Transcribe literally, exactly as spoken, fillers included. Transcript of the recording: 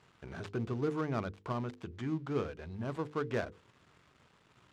and has been delivering on its promise to do good and never forget.